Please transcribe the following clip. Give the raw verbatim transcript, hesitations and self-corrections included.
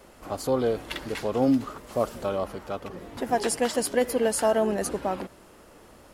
Fasole de porumb foarte tare au afectat-o. Ce faceți? Creșteți prețurile sau rămâneți cu pagubă?